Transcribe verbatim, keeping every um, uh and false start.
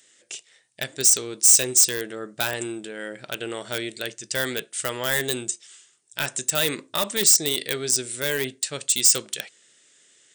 episodes censored or banned, or I don't know how you'd like to term it, from Ireland at the time. Obviously, it was a very touchy subject.